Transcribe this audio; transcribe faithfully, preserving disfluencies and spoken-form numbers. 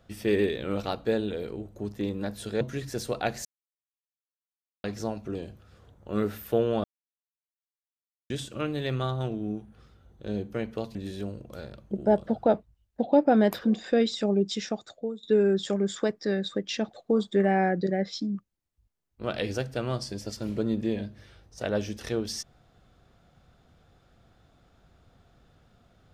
qui fait un rappel au côté naturel, plus que ce soit axé, par exemple, un fond, juste un élément ou euh, peu importe l'illusion. Euh, Bah, ou, pourquoi, pourquoi pas mettre une feuille sur le t-shirt rose, de, sur le sweat, euh, sweatshirt rose de la, de la fille? Ouais, exactement, c'est, ça serait une bonne idée, hein. Ça l'ajouterait aussi.